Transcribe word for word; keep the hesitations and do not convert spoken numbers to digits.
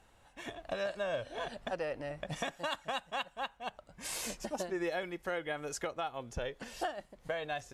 I don't know. I don't know. This must be the only programme that's got that on tape. Very nice.